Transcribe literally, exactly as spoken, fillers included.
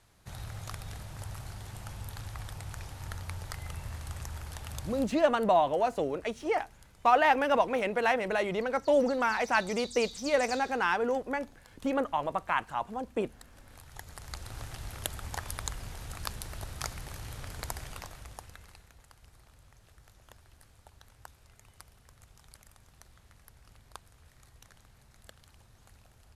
มึงเชื่อมันบอกว่าศูนย์ไอ้เชี่ยตอนแรกแม่งก็บอกไม่เห็นเป็นไรไม่เห็นเป็นไรอยู่ดีมันก็ตุ้มขึ้นมาไอ้สัตว์อยู่ดีติดเชี่ยอะไรกันนักกันหนาไม่รู้แม่งที่มันออกมาประกาศข่าวเพราะมันปิด